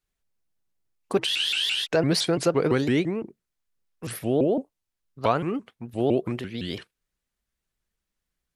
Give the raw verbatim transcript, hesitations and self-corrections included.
Gut, dann müssen wir uns aber überlegen, wo, wann, wo und wie.